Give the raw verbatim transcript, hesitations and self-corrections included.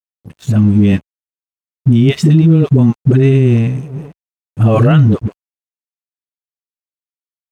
Está muy bien. Y este libro lo compré ahorrando.